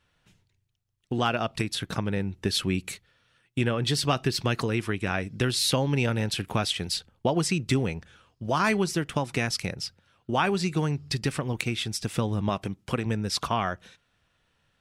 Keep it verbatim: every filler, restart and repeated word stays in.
A lot of updates are coming in this week. You know, and just about this Michael Avery guy, there's so many unanswered questions. What was he doing? Why was there twelve gas cans? Why was he going to different locations to fill them up and put him in this car?